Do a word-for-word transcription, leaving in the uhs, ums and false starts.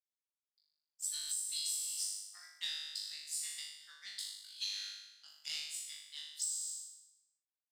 Some species are known to exhibit parental pair of eggs and nymphs.